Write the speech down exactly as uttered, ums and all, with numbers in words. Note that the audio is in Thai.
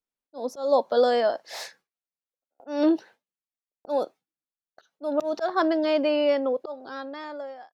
หนูสลบไปเลยอะ อืม หนู หนูไม่รู้จะทำยังไงดี หนูตกงานแน่เลยอะ